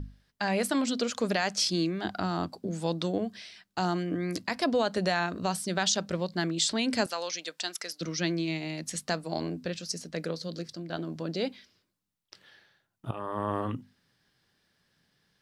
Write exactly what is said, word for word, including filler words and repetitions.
Ja sa možno trošku vrátim uh, k úvodu. Um, aká bola teda vlastne vaša prvotná myšlienka založiť občianske združenie Cesta von? Prečo ste sa tak rozhodli v tom danom bode? Uh,